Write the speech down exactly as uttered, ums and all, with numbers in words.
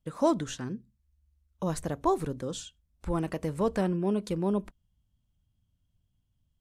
ερχόντουσαν, ο Αστραπόβροντος, που ανακατευόταν μόνο και μόνο